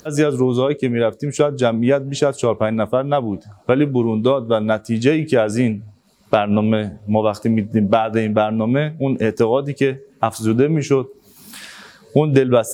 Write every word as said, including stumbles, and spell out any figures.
بعضی از روزهایی که میرفتیم شاید جمعیت بیش از چهار پنج نفر نبود، ولی برون داد و نتیجه ای که از این برنامه ما وقتی میدیدیم بعد این برنامه، اون اعتقادی که افزوده میشد، اون دلبستگی